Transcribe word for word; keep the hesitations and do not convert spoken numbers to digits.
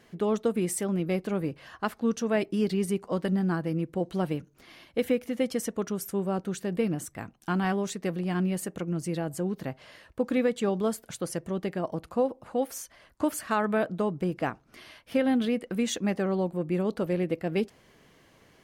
дождови и силни ветрови, а вклучува и ризик од ненадени поплави. Ефектите ќе се почувствуваат уште денеска, а најлошите влијанија се прогнозираат за утре, покривајќи област што се протега од Ховс, Ковс Харбор до Бега. Хелен Рид, виш метеоролог во бирото, вели дека веќе